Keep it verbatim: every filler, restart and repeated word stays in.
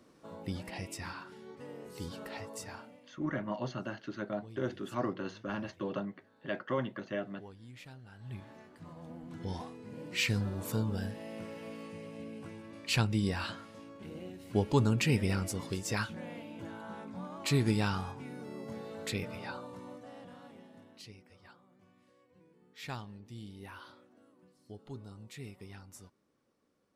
离开家，离开家。Suurema osatähtsusega tööstusharudes vähenes toodang, elektroonikaseadmed. 我衣衫褴褛，我身无分文。上帝呀，我不能这个样子回家，这个样，这个样，这个样。上帝呀，我不能这个样子。